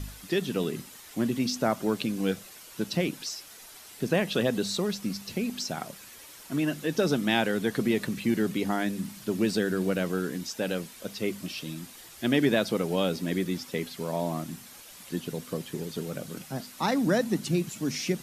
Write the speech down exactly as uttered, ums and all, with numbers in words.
digitally? When did he stop working with the tapes? Because they actually had to source these tapes out. I mean, it, it doesn't matter. There could be a computer behind the wizard or whatever instead of a tape machine. And maybe that's what it was. Maybe these tapes were all on Digital Pro Tools or whatever. I, I read the tapes were shipped